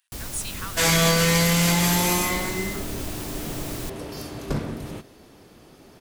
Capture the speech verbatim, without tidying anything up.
I don't see how that